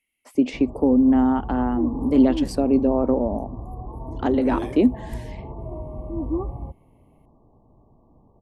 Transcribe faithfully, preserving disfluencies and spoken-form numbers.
con uh, degli accessori d'oro allegati. Uh-huh.